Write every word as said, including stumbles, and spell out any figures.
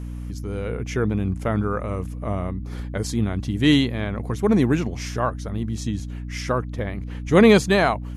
He's the chairman and founder of um, As Seen on T V, and of course one of the original sharks on A B C's Shark Tank. Joining us now